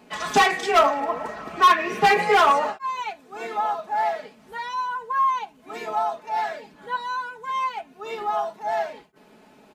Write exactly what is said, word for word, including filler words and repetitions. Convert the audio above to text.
Thank you. Nanny, thank you. We won't pay. No way. We won't pay. No way. We won't pay.